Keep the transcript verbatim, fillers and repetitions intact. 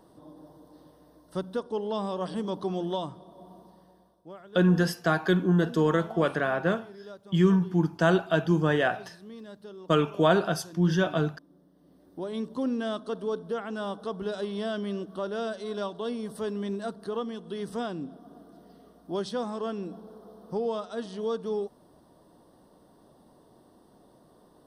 En destaquen una torre quadrada i un portal adovellat, pel qual es puja al camí. وإن كنا قد ودعنا قبل أيام قلائل ضيفا من أكرم الضيفان وشهرا هو أجود